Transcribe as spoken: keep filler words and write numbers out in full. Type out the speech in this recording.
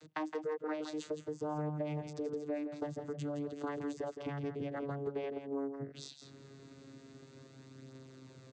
As the preparations for the bazaar advanced, it was very pleasant for Julia to find herself counted in among the men and workers.